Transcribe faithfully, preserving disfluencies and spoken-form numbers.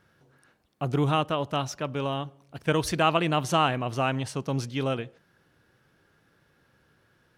A druhá ta otázka byla, a kterou si dávali navzájem a vzájemně se o tom sdíleli.